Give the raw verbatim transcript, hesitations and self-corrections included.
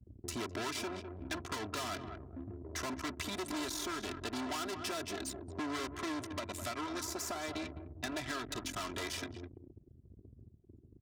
anti-abortion and pro-gun. Trump repeatedly asserted that he wanted judges who were approved by the Federalist Society and the Heritage Foundation.